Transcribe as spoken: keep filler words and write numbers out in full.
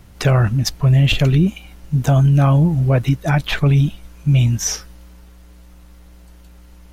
term exponentially don't know what it actually means.